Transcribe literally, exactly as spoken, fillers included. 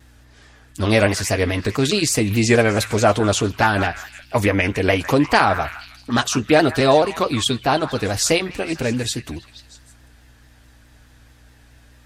Non era necessariamente così. Se il visir aveva sposato una sultana, ovviamente lei contava, ma sul piano teorico il sultano poteva sempre riprendersi tutto.